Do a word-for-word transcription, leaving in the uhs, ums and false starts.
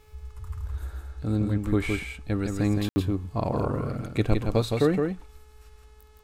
And then we push everything to our uh, GitHub repository.